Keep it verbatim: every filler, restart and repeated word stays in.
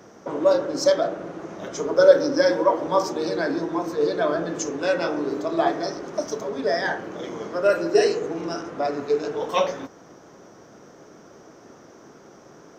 الله ابن سبأ، يعني شوف بالك ازاي يروحوا مصر هنا يجيهم مصر هنا ويعمل شغلانه ويطلع الناس، قصه طويله يعني. ايوه بالك ازاي هم بعد كده وقتل